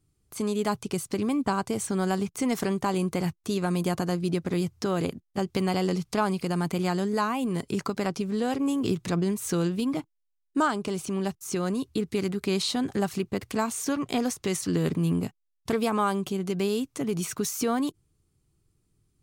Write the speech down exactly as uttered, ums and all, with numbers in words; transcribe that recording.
Le didattiche sperimentate sono la lezione frontale interattiva mediata dal videoproiettore, dal pennarello elettronico e da materiale online, il cooperative learning, il problem solving, ma anche le simulazioni, il peer education, la flipped classroom e lo space learning. Troviamo anche il debate, le discussioni